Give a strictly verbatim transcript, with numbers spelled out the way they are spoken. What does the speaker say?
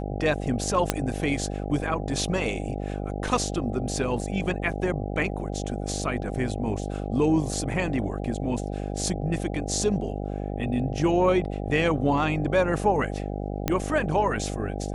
Death himself in the face without dismay, accustomed themselves even at their banquets to the sight of his most loathsome handiwork, his most significant symbol, and enjoyed their wine the better for it. Your friend Horace, for instance,